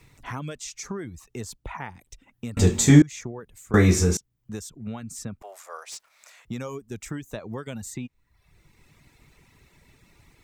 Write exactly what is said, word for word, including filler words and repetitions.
How much truth is packed into two short phrases, this one simple verse? You know, the truth that we're going to see